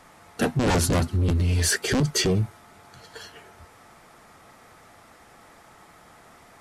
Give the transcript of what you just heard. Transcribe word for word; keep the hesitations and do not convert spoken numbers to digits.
That does not mean he is guilty.